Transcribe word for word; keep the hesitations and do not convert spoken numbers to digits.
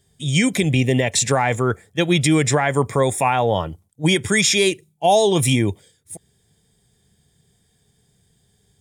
you can be the next driver that we do a driver profile on. We appreciate all of you